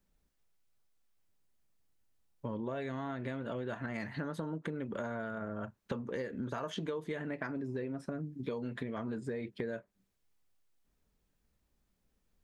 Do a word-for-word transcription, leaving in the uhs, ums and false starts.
والله يا جماعة جامد أوي ده. احنا يعني احنا مثلا ممكن نبقى، طب إيه، متعرفش الجو فيها هناك عامل ازاي؟ مثلا الجو ممكن يبقى عامل ازاي كده؟